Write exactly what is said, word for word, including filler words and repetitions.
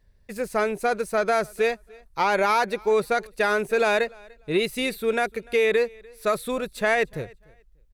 संसद सदस्य आ राजकोषक चांसलर ऋषि सुनक केर ससुर छथि।